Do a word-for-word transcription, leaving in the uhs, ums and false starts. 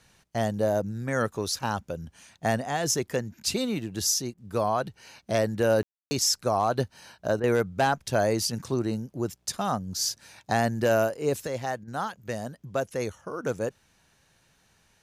and uh, miracles happen. And as they continued to seek God and uh, chase God, uh, they were baptized, including with tongues. And uh, if they had not been, but they heard of it,